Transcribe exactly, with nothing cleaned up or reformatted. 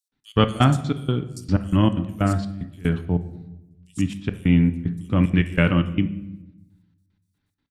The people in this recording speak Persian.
و بحث زنان بحثی که خب بیشترین کام نگرانی